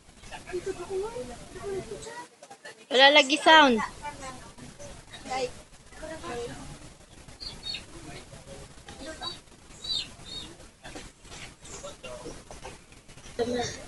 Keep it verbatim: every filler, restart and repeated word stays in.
Wala lagi sound.